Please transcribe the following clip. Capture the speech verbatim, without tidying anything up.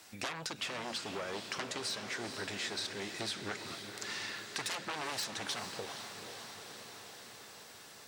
began to change the way twentieth century British history is written. To take one recent example,